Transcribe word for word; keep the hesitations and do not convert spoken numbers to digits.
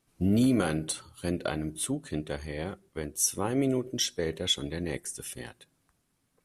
Niemand rennt einem Zug hinterher, wenn zwei Minuten später schon der nächste fährt.